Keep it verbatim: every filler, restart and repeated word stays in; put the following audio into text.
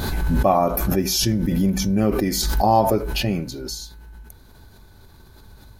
But they soon begin to notice other changes.